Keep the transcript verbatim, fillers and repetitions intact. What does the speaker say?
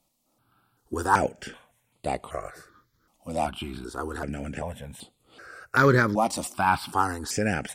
Without that cross, without Jesus, I would have no intelligence. I would have lots of fast-firing synapses